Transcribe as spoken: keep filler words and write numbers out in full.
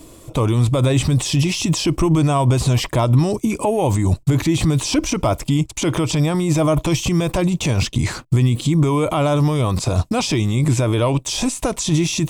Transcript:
laboratorium zbadaliśmy trzydzieści trzy próby na obecność kadmu i ołowiu. Wykryliśmy trzy przypadki z przekroczeniami zawartości metali ciężkich. Wyniki były alarmujące. Naszyjnik zawierał trzysta trzydzieści